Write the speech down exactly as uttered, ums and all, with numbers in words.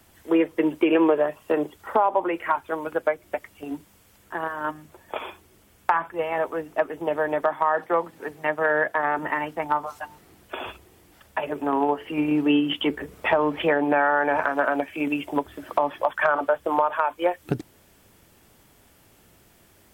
we have been dealing with this since probably Catherine was about sixteen. Um, back then, it was it was never, never hard drugs. It was never um, anything other than, I don't know, a few wee stupid pills here and there, and a, and a, and a few wee smokes of, of, of cannabis and what have you. But